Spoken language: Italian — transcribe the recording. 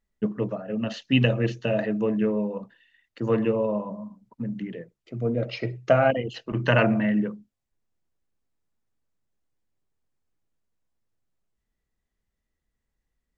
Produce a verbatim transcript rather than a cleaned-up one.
Voglio provare, è una sfida questa che voglio, che voglio, come dire, che voglio accettare e sfruttare al meglio.